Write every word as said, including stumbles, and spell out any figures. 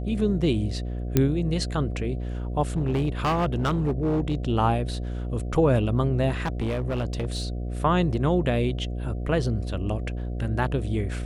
even these who in this country often lead hard and unrewarded lives of toil among their happier relatives, find in old age a pleasanter lot than that of youth.